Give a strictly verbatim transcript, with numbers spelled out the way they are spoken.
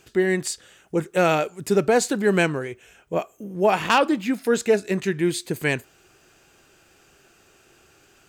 experience with, uh, to the best of your memory, what, how did you first get introduced to fan?